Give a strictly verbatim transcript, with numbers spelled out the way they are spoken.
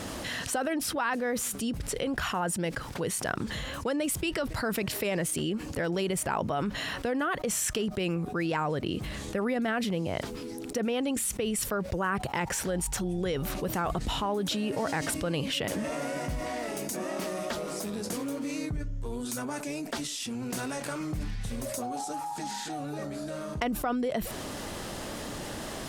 Southern swagger steeped in cosmic wisdom. When they speak of Perfect Fantasy, their latest album, they're not escaping reality. They're reimagining it, demanding space for Black excellence to live without apology or explanation. And from the